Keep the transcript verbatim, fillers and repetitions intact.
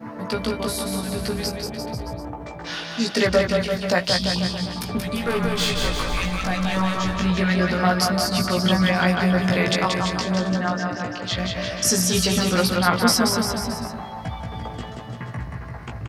Toto posunúť do toho že treba byť taký vnímajúci, že prídeme do domácnosti, pozrieme, že aj budeme preč, ale treba byť naozaj taký, že sa s dieťaťom rozprávame.